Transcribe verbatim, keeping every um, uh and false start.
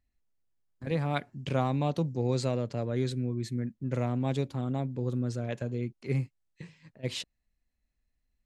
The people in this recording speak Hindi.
अरे हाँ, ड्रामा तो बहुत ज्यादा था भाई उस मूवीज में। ड्रामा जो था ना, बहुत मजा आया था देख के। एक्शन।